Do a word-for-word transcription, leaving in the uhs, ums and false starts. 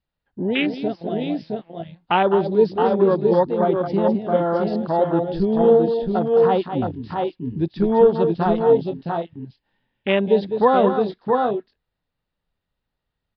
Recently, Recently, I was listening to a book by Tim Ferriss called The Tools of Titans. Titan. The Tools of Titans. And this quote, this quote